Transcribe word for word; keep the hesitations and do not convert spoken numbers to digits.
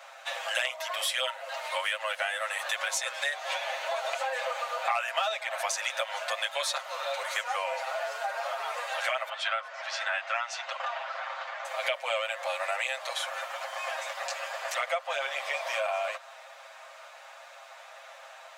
la institución, gobierno de Canelones, esté presente, además de que nos facilita un montón de cosas. Por ejemplo, acá van a funcionar oficinas de tránsito, acá puede haber empadronamientos, acá puede venir gente a